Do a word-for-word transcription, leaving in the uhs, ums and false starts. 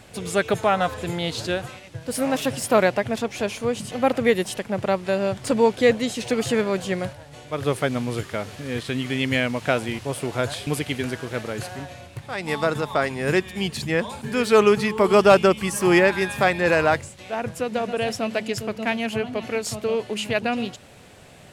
Zakopana w tym mieście. To jest nasza historia, tak? Nasza przeszłość. Warto wiedzieć tak naprawdę, co było kiedyś i z czego się wywodzimy. Bardzo fajna muzyka. Jeszcze nigdy nie miałem okazji posłuchać muzyki w języku hebrajskim. Fajnie, bardzo fajnie, rytmicznie. Dużo ludzi, pogoda dopisuje, więc fajny relaks. Bardzo dobre są takie spotkania, żeby po prostu uświadomić.